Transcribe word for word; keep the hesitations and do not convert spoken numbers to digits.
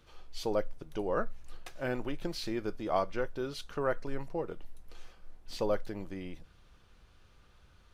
Select the door, and we can see that the object is correctly imported. Selecting the